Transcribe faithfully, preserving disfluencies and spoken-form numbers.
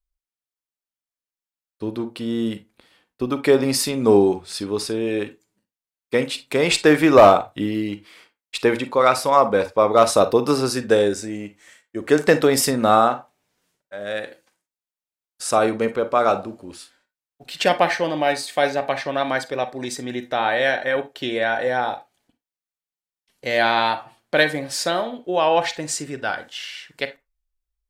Tudo que, tudo que ele ensinou, se você... Quem, quem esteve lá e esteve de coração aberto para abraçar todas as ideias e, e o que ele tentou ensinar, é, saiu bem preparado do curso. O que te apaixona mais, te faz apaixonar mais pela polícia militar? É, é o quê? É a, é, a, é a prevenção ou a ostensividade? O que é